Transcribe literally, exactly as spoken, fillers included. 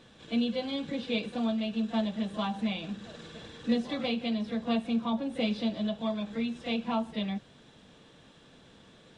and he didn't appreciate someone making fun of his last name. Mister Bacon is requesting compensation in the form of free steakhouse dinner.